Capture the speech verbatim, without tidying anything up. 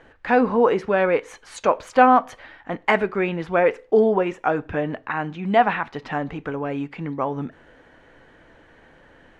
Cohort is where it's stop-start, and Evergreen is where it's always open and you never have to turn people away. You can enroll them